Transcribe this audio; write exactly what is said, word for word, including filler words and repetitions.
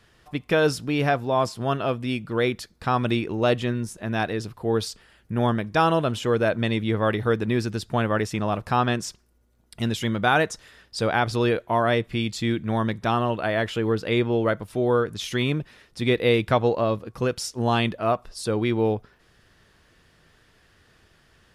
because we have lost one of the great comedy legends, and that is, of course, Norm Macdonald. I'm sure that many of you have already heard the news at this point. I've already seen a lot of comments in the stream about it. So absolutely R I P to Norm Macdonald. I actually was able, right before the stream, to get a couple of clips lined up. So we will